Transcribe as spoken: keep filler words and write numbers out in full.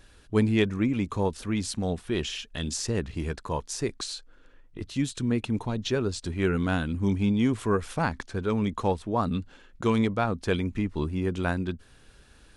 When he had really caught three small fish and said he had caught six, it used to make him quite jealous to hear a man whom he knew for a fact had only caught one going about telling people he had landed